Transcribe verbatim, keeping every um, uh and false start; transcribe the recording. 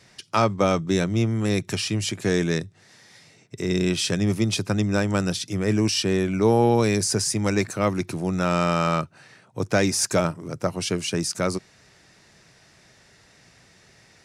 אבא בימים קשים שכאלה, שאני מבין שאתה נמנה עם, עם אלו שלא ססים עלי קרב לכיוון אותה עסקה, ואתה חושב שהעסקה הזאת